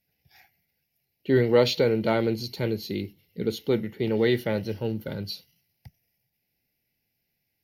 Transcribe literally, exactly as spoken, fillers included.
During Rushden and Diamonds' tenancy, it was split between away fans and home fans.